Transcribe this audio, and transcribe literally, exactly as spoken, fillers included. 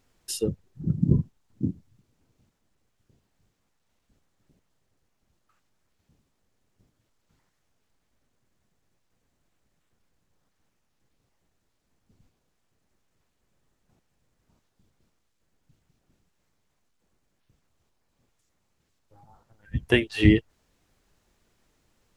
Isso. Entendi.